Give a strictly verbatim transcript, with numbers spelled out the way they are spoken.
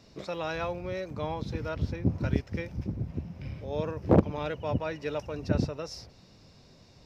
फसल आया हूँ मैं गांव से इधर से खरीद के, और हमारे पापा जी जिला पंचायत सदस्य